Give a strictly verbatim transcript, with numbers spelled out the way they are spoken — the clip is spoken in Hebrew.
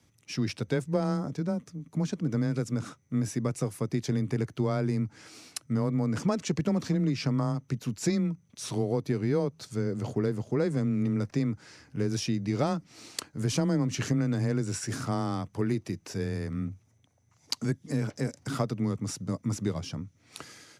שהוא השתתף בה, את יודעת, כמו שאת מדמיינת לעצמך, מסיבה צרפתית של אינטלקטואלים, מאוד מאוד נחמד, כשפתאום מתחילים להישמע פיצוצים, צרורות יריות ו- וכו' וכו', והם נמלטים לאיזושהי דירה, ושם הם ממשיכים לנהל איזו שיחה פוליטית, ואחת הדמויות מסביר, מסבירה שם.